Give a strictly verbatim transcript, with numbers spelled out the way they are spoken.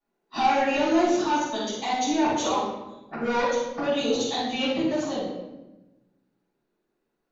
Her real-life husband, Andrew Upjohn, wrote, produced, and directed the film.